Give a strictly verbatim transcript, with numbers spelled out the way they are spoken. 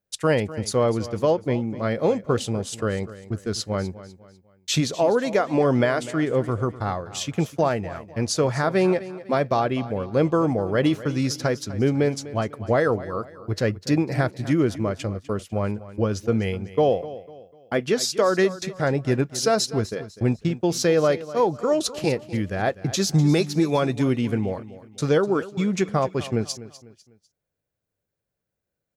strength. And so I was developing my own personal strength with this one. She's already got more mastery over her powers. She can fly now. And so having my body more limber, more ready for these types of movements, like wire work, which I didn't have to do as much on the first one, was the main goal. I just started to kind of get obsessed with it. When people say like, oh, girls can't do that, it just makes me want to do it even more. So there were huge accomplishments.